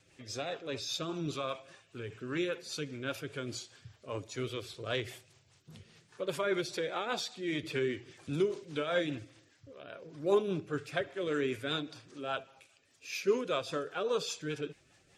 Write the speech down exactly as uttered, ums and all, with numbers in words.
exactly sums up the great significance of Joseph's life. But if I was to ask you to note down uh, one particular event that showed us or illustrated